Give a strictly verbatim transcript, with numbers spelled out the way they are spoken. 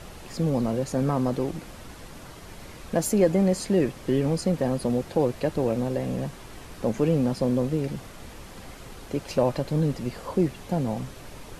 sex månader sedan mamma dog. När C D:n är slut bryr hon sig inte ens om att torka tårarna längre. De får rinna som de vill. Det är klart att hon inte vill skjuta någon.